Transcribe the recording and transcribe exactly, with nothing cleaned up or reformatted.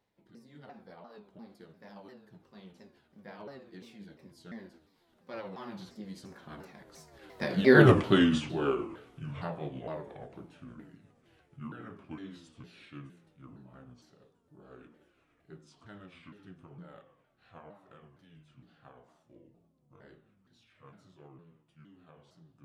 Because you have valid points or valid complaints and valid issues or concerns, but I want to just give you some context. That you're in a place where you have a lot of opportunity. You're in a place to shift your mindset, right? It's kind of shifting from that half empty to half full, right? Because chances are you do have some good